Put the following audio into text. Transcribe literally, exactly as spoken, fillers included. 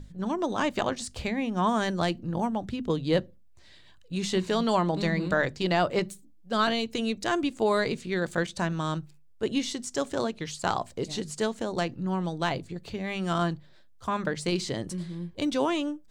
normal life. Y'all are just carrying on like normal people. Yep. You should feel normal during mm-hmm. birth. You know, it's not anything you've done before if you're a first-time mom, but you should still feel like yourself. It yeah. should still feel like normal life. You're carrying on conversations, mm-hmm. enjoying